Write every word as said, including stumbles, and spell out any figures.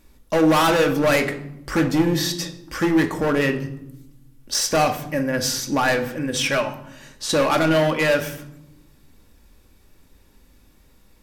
a lot of like produced, pre-recorded stuff in this live, in this show. So I don't know if